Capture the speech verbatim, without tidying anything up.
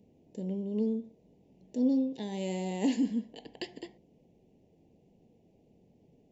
Dun-dun-dun-dun. Dun-dun. Ah, yeah.